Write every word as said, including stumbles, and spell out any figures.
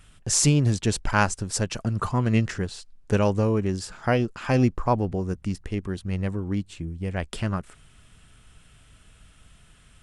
A scene has just passed of such uncommon interest that although it is high, highly probable that these papers may never reach you, yet I cannot